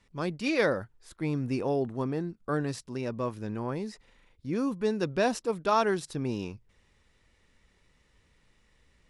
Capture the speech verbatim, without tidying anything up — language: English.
"My dear," screamed the old woman earnestly above the noise, "you've been the best of daughters to me."